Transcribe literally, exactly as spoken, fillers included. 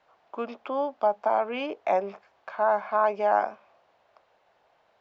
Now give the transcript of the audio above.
Guntur Batari and Cahaya